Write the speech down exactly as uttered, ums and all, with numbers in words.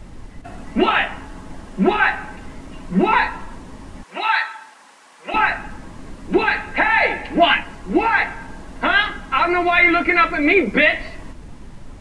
What? What? What? What? What? What? Hey! What? What? Huh? I don't know why you're looking up at me, bitch!